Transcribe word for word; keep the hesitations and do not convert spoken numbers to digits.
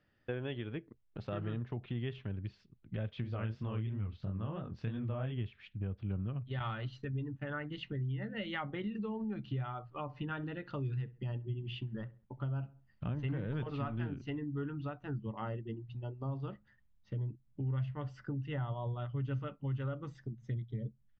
Evine girdik. Hı Mesela hı. benim çok iyi geçmedi. Biz gerçi biz aynı sınava girmiyoruz seninle ama senin daha iyi geçmişti diye hatırlıyorum değil mi? Ya işte benim fena geçmedi yine de ya belli de olmuyor ki ya. Aa, finallere kalıyor hep yani benim işimde. O kadar Kanka senin evet konu zaten şimdi senin bölüm zaten zor. Ayrı benimkinden daha zor. Senin uğraşmak sıkıntı ya vallahi. Hocası, hocalar da sıkıntı seninkiler.